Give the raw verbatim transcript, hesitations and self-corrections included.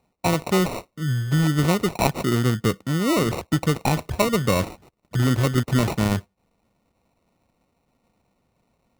And of course, the result is actually a little bit worse, because as part of the, the intended connection,